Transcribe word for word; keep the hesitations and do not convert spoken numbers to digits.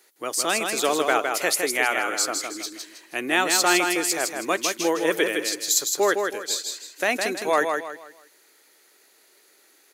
Well, science is all about testing out our assumptions, and now scientists have much more evidence to support this, thanks in part